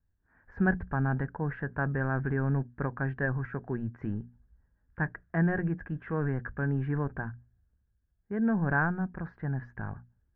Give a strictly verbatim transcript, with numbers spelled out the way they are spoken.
Smrt pana de Cocheta byla v Lyonu pro každého šokující. Tak energický člověk plný života jednoho rána prostě nevstal.